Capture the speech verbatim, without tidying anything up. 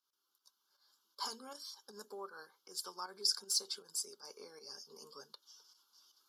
Penrith and the Border is the largest constituency by area in England.